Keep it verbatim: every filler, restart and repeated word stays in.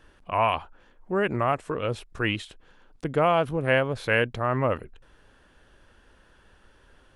Ah, were it not for us priests, the gods would have a sad time of it.